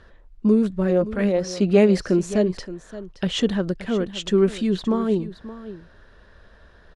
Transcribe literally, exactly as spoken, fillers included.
Moved by your prayers, he gave his consent. I should have the courage to refuse mine.